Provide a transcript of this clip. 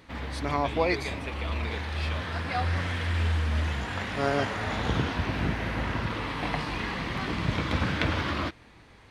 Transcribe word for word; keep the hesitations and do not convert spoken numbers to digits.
Six and a half weights. Uh,